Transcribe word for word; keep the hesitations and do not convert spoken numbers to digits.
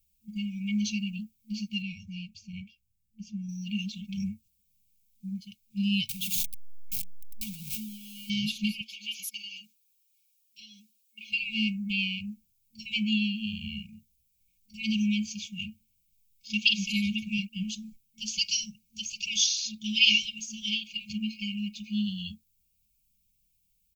من شرري ليش ترى زي بسالي اسمه ريان شركة اللي إيش في في كيف آه الفيلم كوميدي كوميدي رومانسي شوي خفيف يعني فكرة قصته قصته مش قوية أوي بس أغاني الفيلم خفيف كده اللي هو تشوفيه